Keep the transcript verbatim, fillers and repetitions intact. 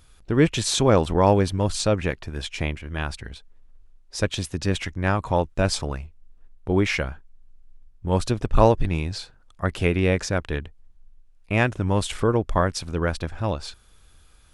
The richest soils were always most subject to this change of masters, such as the district now called Thessaly, Boeotia, most of the Peloponnese, Arcadia excepted, and the most fertile parts of the rest of Hellas.